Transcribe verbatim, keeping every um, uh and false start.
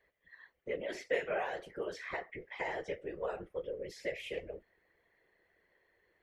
The newspaper articles had prepared everyone for the reception of